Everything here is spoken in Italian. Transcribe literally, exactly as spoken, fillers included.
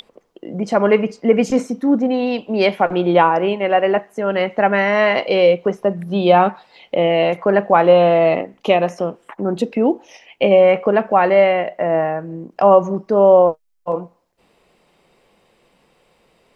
diciamo, le, vic- le vicissitudini mie familiari nella relazione tra me e questa zia, eh, con la quale, che adesso non c'è più, e con la quale ehm, ho avuto